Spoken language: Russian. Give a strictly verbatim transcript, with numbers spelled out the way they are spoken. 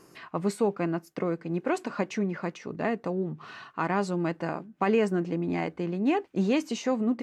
высокая надстройка. Не просто хочу, не хочу, да, это ум, а разум — это полезно для меня это или нет. И есть еще внутренний